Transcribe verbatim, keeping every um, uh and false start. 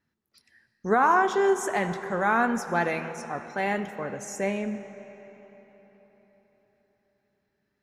Raj's and Karan's weddings are planned for the same